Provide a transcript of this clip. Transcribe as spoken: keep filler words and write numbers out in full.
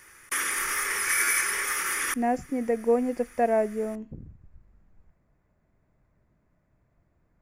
нас не догонит авторадио.